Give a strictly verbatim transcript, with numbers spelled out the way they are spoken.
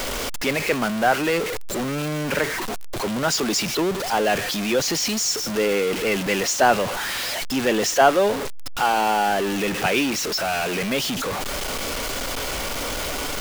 tiene que mandarle un como una solicitud a la arquidiócesis de, el, del estado y del estado al del país, o sea, al de México.